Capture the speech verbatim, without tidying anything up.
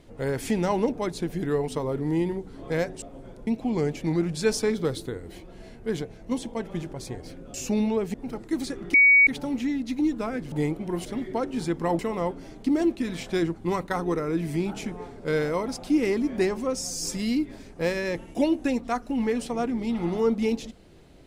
é, final não pode ser inferior a um salário mínimo, é vinculante número dezesseis do S T F. Veja, não se pode pedir paciência. Súmula vinculante, porque você... questão de dignidade. Alguém com profissão não pode dizer para o profissional que mesmo que ele esteja numa carga horária de vinte é, horas, que ele deva se é, contentar com o meio salário mínimo, num ambiente de